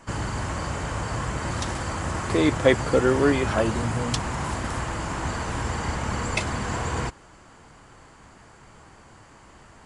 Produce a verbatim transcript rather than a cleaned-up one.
Okay, pipe cutter, where are you hiding here?